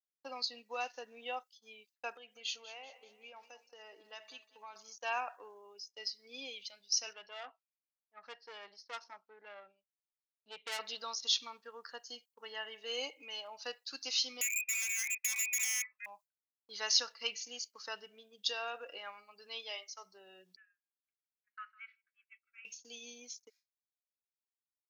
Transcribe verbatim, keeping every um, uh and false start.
dans une boîte à New York qui fabrique des jouets et lui en fait euh, il applique pour un visa aux États-Unis et il vient du Salvador. Et en fait euh, l'histoire c'est un peu le... il est perdu dans ses chemins bureaucratiques pour y arriver, mais en fait tout est filmé. Il va sur Craigslist pour faire des mini-jobs et à un moment donné il y a une sorte de, de... Craigslist.